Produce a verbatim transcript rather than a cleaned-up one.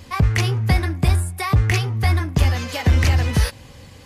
Pink venom, this, that, pink venom, get him, get him, get him.